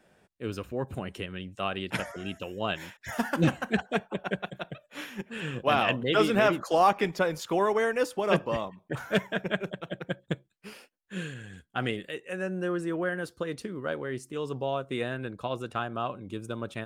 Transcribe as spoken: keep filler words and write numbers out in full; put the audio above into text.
it was a four point game, and he thought he had cut the lead to one. Wow, and, and maybe, doesn't maybe... have clock and, t- and score awareness. What a bum. I mean, and then there was the awareness play too, right, where he steals a ball at the end and calls the timeout and gives them a chance